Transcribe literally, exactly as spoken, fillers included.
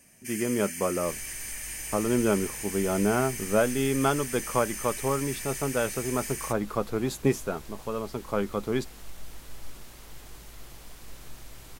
دیگه میاد بالا. حالا نمیدونم این خوبه یا نه، ولی منو به کاریکاتور میشناسن در صورتی مثلا کاریکاتوریست نیستم. من خودم مثلا کاریکاتوریست